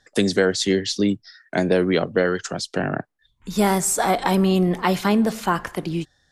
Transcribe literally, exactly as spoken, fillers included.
things very seriously and that we are very transparent. Yes, I, I mean, I find the fact that you